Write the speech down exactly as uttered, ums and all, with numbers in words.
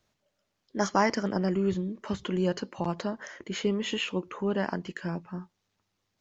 Nach weiteren Analysen postulierte Porter die chemische Struktur der Antikörper.